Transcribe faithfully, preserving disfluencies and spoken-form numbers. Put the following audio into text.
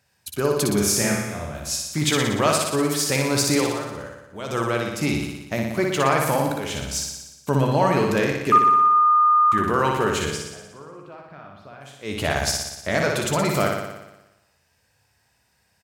Built to withstand elements, featuring rust-proof stainless steel hardware, weather-ready teak, and quick-dry foam cushions. For Memorial Day, get your Burrow purchase at burrow dot com slash A cast and up to twenty-five